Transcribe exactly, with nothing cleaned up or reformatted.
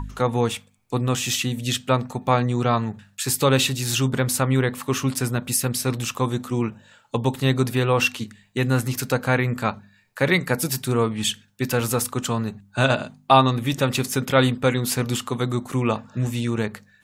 Woś. Podnosisz się i widzisz plan kopalni uranu. Przy stole siedzi z żubrem Samiurek w koszulce z napisem Serduszkowy Król. Obok niego dwie lożki. Jedna z nich to ta Karynka. Karynka, co ty tu robisz? Pytasz zaskoczony. He, Anon, witam cię w centrali Imperium Serduszkowego Króla, mówi Jurek.